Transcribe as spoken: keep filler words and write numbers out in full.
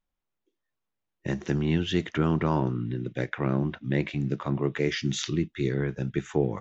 And the music droned on in the background, making the congregation sleepier than before.